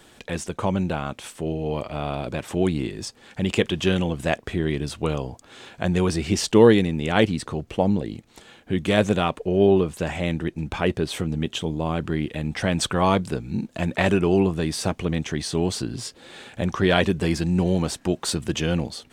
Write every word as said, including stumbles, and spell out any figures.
as the commandant for uh, about four years, and he kept a journal of that period as well. And there was a historian in the eighties called Plomley who gathered up all of the handwritten papers from the Mitchell Library and transcribed them and added all of these supplementary sources and created these enormous books of the journals.